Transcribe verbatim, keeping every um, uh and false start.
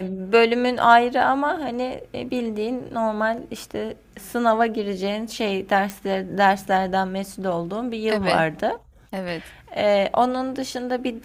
Bölümün ayrı ama hani bildiğin normal işte sınava gireceğin şey dersler derslerden mesul olduğum bir yıl Evet. vardı. Evet. Ee, onun dışında bir